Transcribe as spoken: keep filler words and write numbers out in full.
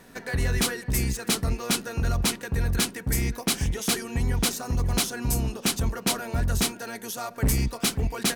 Quería divertirse, tratando de entenderla porque tiene treinta y pico. Yo soy un niño empezando a conocer el mundo, siempre por en alta sin tener que usar perico. Un porte